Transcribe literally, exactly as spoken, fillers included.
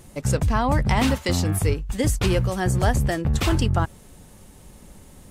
Mix of power and efficiency. This vehicle has less than twenty-five